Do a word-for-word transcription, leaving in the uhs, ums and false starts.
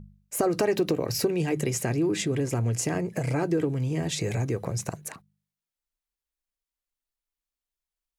Salutare tuturor! Sunt Mihai Tristariu și urez la mulți ani Radio România și Radio Constanța.